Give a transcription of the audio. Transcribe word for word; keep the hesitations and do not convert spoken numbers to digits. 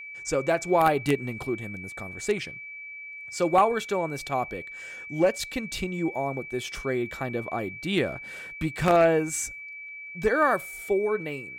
So that's why I didn't include him in this conversation. So while we're still on this topic, let's continue on with this trade kind of idea, because there are four names